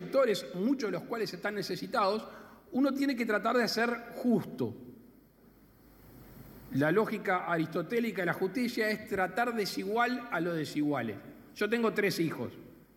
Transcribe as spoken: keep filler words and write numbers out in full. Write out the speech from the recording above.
sectores, muchos de los cuales están necesitados, uno tiene que tratar de ser justo. La lógica aristotélica de la justicia es tratar desigual a los desiguales. Yo tengo tres hijos.